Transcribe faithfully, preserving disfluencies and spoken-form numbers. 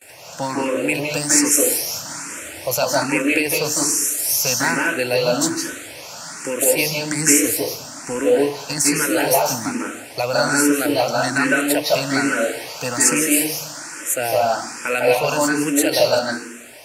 por mil pesos. O sea, por mil pesos se va de la lucha. Por cien pesos. Por es una lástima. La verdad es una lástima. Me da mucha pena. Pero así es. O sea, a lo mejor es mucha la lana.